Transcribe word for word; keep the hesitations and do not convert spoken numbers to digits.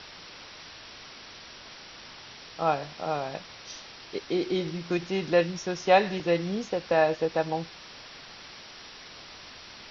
Ouais, ouais, ouais. Et, et- et du côté de la vie sociale, des amis, ça t'a, ça t'a manqué?